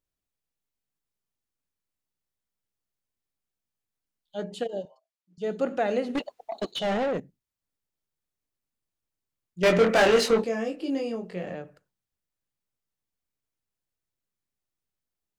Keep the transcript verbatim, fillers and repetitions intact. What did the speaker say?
अच्छा, जयपुर पैलेस भी तो बहुत अच्छा है। जयपुर पैलेस होके आए कि नहीं होके आए आप?